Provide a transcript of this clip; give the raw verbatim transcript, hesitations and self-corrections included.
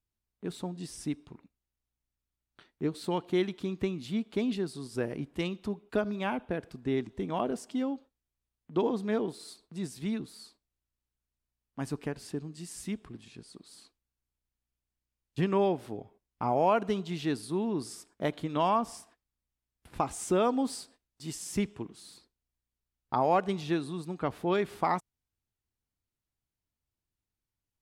Eu sou um discípulo. Eu sou aquele que entendi quem Jesus é e tento caminhar perto dele. Tem horas que eu dou os meus desvios, mas eu quero ser um discípulo de Jesus. De novo, a ordem de Jesus é que nós façamos discípulos. A ordem de Jesus nunca foi faça.